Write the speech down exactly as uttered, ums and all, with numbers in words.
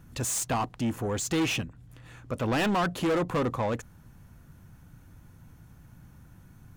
to stop deforestation. But the landmark Kyoto Protocol